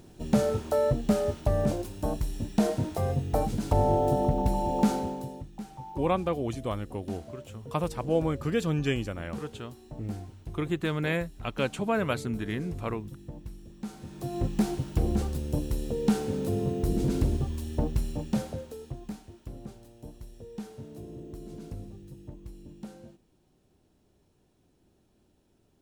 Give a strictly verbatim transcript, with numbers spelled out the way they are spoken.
오란다고 오지도 않을 거고. 그렇죠. 가서 잡아오면 그게 전쟁이잖아요. 그렇죠. 음. 그렇기 때문에 아까 초반에 말씀드린 바로